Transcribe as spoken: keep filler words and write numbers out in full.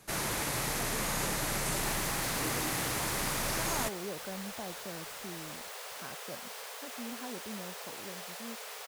后来我有跟戴哥去查证，那其实他也并没有否认，只是